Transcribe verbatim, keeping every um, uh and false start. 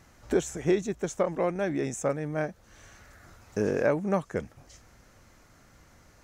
ترس هیچی ترسام را نویه انسانی ما او نکن